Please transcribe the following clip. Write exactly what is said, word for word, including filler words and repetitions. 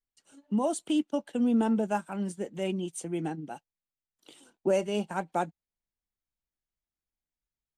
Most people can remember the hands that they need to remember, where they had bad